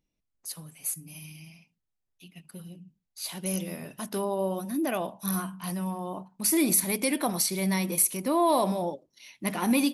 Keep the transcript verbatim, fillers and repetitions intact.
そうですね。とにかく喋る。あと、なんだろう。まあ、あの、もうすでにされてるかもしれないですけど、もう、なんかアメリ